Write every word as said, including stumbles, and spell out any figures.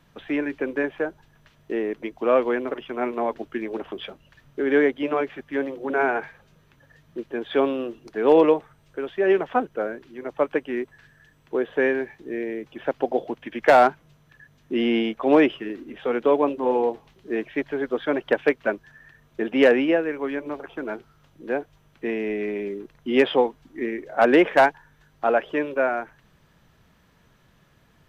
o sigue la intendencia, eh, vinculado al gobierno regional, no va a cumplir ninguna función. Yo creo que aquí no ha existido ninguna intención de dolo, pero sí hay una falta, ¿eh? y una falta que puede ser eh, quizás poco justificada, y como dije, y sobre todo cuando eh, existen situaciones que afectan el día a día del gobierno regional, ¿ya? Eh, y eso eh, aleja a la agenda